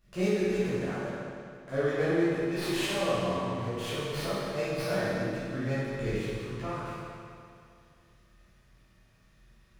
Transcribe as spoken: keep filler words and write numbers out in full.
Came to think about it, I remembered that Missus Schallenbaum had shown some anxiety to prevent the patient from talking.